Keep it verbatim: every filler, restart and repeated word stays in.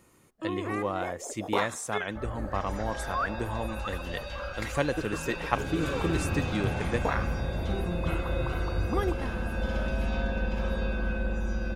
اللي هو سي بي اس صار عندهم، بارامور صار عندهم، انفلتوا حرفيا كل استوديو تذكر.